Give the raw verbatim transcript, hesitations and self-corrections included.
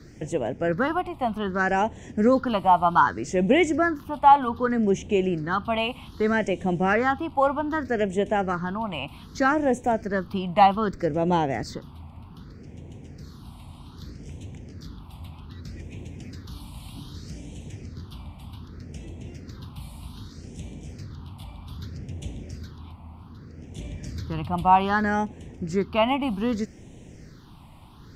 જવાર પર વહીવટીતંત્ર દ્વારા રોક લગાવવામાં આવી છે। બ્રિજ બંધ થતાં લોકોને મુશ્કેલી ન પડે તે માટે ખંભાળિયાથી પોરબંદર તરફ જતા વાહનોને ચાર રસ્તા તરફથી ડાયવર્ટ કરવામાં આવ્યા છે। જ્યારે ખંભાળિયાના જે કેનેડી બ્રિજ